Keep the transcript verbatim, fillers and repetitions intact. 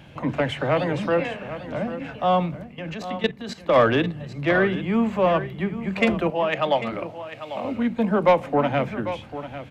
Thanks for having us, Rich. Right. Um, you know, just to get this started, Gary, you've uh, you you came to Hawaii how long ago? Uh, we've been here about four and a half years.